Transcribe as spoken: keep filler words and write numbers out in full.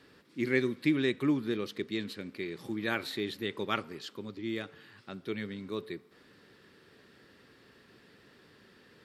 irreductible club de los que piensan que jubilarse es de cobardes, como diría Antonio Mingote.